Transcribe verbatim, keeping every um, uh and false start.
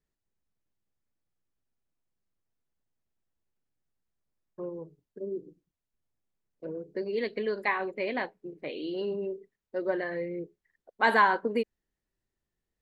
Ừ. tôi, ừ, tôi nghĩ là cái lương cao như thế là phải gọi là bao giờ công ty